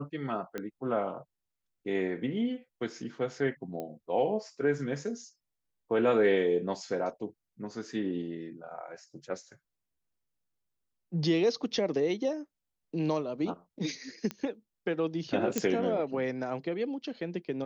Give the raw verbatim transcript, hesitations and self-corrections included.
última película que vi, pues sí fue hace como dos, tres meses, fue la de Nosferatu. No sé si la escuchaste. Llegué a escuchar de ella, no la vi, Ah, pero dijeron que sí, me estaba imagino. buena, aunque había mucha gente que no